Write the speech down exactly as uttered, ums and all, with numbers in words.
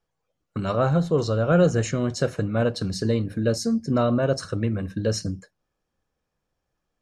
Neɣ ahat ur ẓriɣ ara d acu i ttafen mi ara ttmeslayen fell-asent neɣ mi ara ttxemmimen fell-asent.